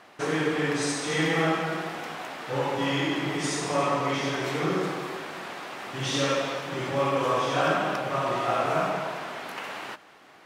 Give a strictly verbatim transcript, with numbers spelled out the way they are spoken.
is chairman of the Episcopal Missionary Group, Bishop Leopoldo Acian from the